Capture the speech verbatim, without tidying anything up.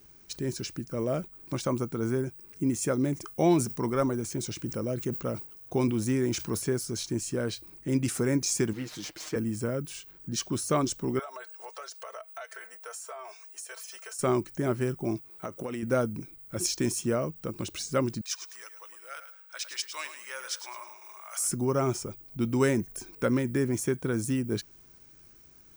assistência hospitalar. Nós estamos a trazer inicialmente onze programas de assistência hospitalar, que é para conduzirem os processos assistenciais em diferentes serviços especializados. Discussão dos programas voltados para a acreditação e certificação, que tem a ver com a qualidade assistencial. Portanto, nós precisamos de discutir a qualidade. As questões ligadas com a segurança do doente também devem ser trazidas.